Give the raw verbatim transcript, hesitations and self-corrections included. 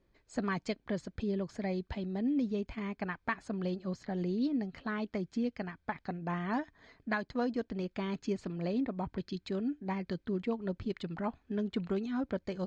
សមាជិកប្រសិទ្ធិលោកស្រីភ័យមិននិយាយថាគណៈបកសម្លេងអូស្ត្រាលីនឹងក្លាយទៅជាគណៈបកកណ្ដាលដោយធ្វើយុទ្ធនាការជាសម្លេងរបស់ប្រជាជនដែលទទួលយកនូវភាពចម្រុះនិងជំរុញឲ្យប្រទេសអូ